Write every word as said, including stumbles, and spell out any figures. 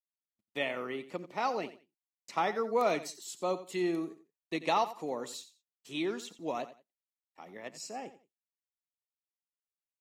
very compelling. Tiger Woods spoke to the golf course. Here's what Tiger had to say.